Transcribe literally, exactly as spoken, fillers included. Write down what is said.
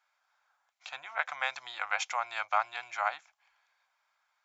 Can you recommend me a restaurant near Banyan Drive?